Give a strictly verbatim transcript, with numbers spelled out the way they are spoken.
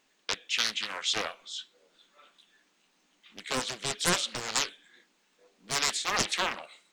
at changing ourselves. Because if it's us doing it, then it's not eternal.